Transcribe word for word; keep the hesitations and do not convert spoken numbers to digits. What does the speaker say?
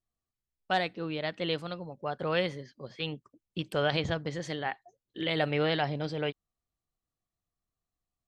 para que hubiera teléfono como cuatro veces o cinco. Y todas esas veces el, el amigo del ajeno se lo...